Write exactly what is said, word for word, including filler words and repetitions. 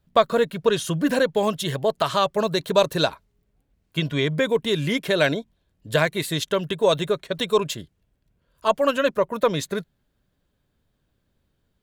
ପାଖରେ କିପରି ସୁବିଧାରେ ପହଞ୍ଚିହେବ ତାହା ଆପଣ ଦେଖିବାର ଥିଲା, କିନ୍ତୁ ଏବେ ଗୋଟିଏ ଲିକ୍ ହେଲାଣି ଯାହାକି ସିଷ୍ଟମଟିକୁ ଅଧିକ କ୍ଷତି କରୁଛି। ଆପଣ ଜଣେ ପ୍ରକୃତ ମିସ୍ତ୍ରୀ